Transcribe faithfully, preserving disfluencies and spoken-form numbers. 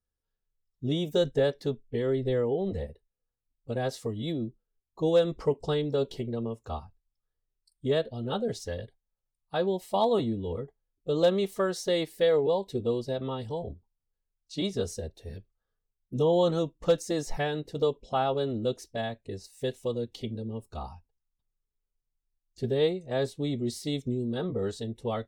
Leave the dead to bury their own dead. But as for you, go and proclaim the kingdom of God. Yet another said, I will follow you, Lord, but let me first say farewell to those at my home. Jesus said to him, No one who puts his hand to the plow and looks back is fit for the kingdom of God. Today, as we receive new members into our